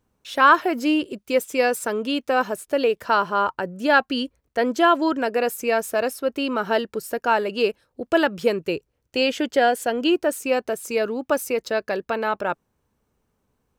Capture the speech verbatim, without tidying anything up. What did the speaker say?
शाहजी इत्यस्य सङ्गीत हस्तलेखाः अद्यापि तञ्जावूर् नगरस्य सरस्वती महल् पुस्तकालये उपलभ्यन्ते, तेषु च सङ्गीतस्य तस्य रूपस्य च कल्पना प्राप्यते।